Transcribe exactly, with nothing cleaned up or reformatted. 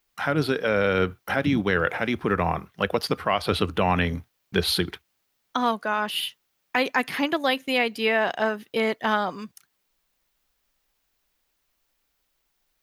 how does it, uh, how do you wear it? How do you put it on? Like, what's the process of donning this suit? Oh gosh. I I kinda like the idea of it, um